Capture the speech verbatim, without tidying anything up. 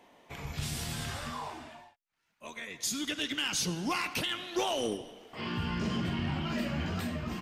OK 続けていきます。 Rock and roll